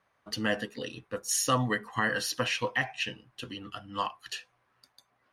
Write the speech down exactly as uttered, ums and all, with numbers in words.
automatically, but some require a special action to be unlocked.